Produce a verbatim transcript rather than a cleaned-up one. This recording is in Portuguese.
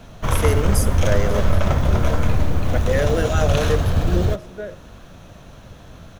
diferença pra ela. Pra ela, ela olha aquilo.